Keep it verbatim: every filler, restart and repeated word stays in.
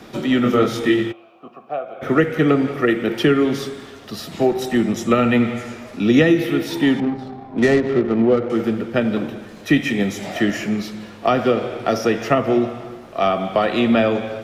of the university who prepare the curriculum, create materials to support students' learning, liaise with students, liaise with and work with independent teaching institutions, either as they travel um, by email